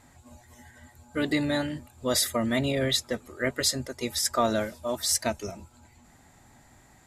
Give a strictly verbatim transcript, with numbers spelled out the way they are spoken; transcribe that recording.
Ruddiman was for many years the representative scholar of Scotland.